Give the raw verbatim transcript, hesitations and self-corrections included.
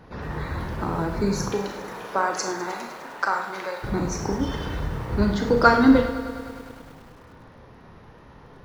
और फिर इसको बाहर जाना है, कार में बैठना है। इसको मंचू को कार में बैठ